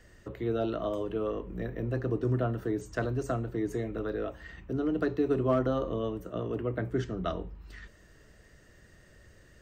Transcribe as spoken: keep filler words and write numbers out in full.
Work ചെയ്താൽ ഒരു എന്തൊക്കെ ബുദ്ധിമുട്ടാണ് ഫേസ് ചലഞ്ചസ് ആണ് ഫേസ് ചെയ്യേണ്ടി വരിക എന്നുള്ളതിനെ പറ്റിയൊക്കെ ഒരുപാട് ഒരുപാട് കൺഫ്യൂഷൻ ഉണ്ടാവും.